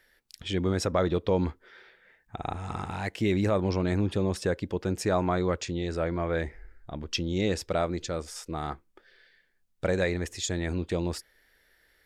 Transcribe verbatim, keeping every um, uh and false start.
Čiže budeme sa baviť o tom, a aký je výhľad možno nehnuteľnosti, aký potenciál majú a či nie je zaujímavé, alebo či nie je správny čas na predaj investičnej nehnuteľnosti.